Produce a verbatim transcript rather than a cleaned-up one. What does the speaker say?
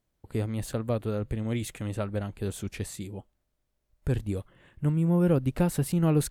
che mi ha salvato dal primo rischio mi salverà anche dal successivo. Per Dio, non mi muoverò di casa sino allo